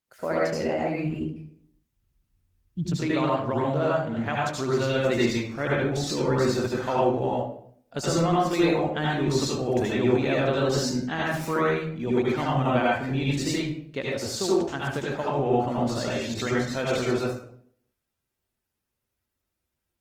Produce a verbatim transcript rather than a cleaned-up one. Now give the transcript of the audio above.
for today. To be like Rhonda and help to preserve these incredible stories of the Cold War, as a monthly or annual supporter, you'll be able to listen ad-free, you'll become one of our community, get the sought after Cold War conversations during Post